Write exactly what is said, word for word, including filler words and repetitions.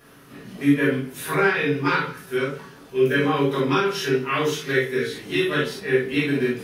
die dem freien Markt und dem automatischen Ausgleich des jeweils ergebenden